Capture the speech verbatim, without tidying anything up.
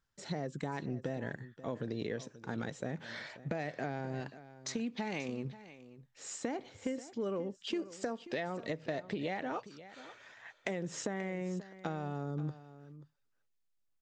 has gotten better over the years, I might say. But uh, T-Pain set his little cute self down at that piano and sang um,